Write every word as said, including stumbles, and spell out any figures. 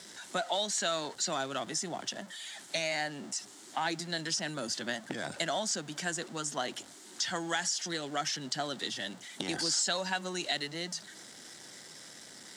But also, so I would obviously watch it. And I didn't understand most of it. Yeah. And also because it was like terrestrial Russian television, yes. It was so heavily edited.